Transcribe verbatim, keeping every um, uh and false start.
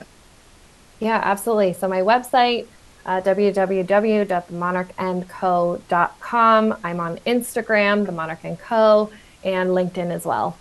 Yeah, absolutely. So my website, uh, w w w dot the monarch and co dot com. I'm on Instagram, The Monarch and Co, and LinkedIn as well.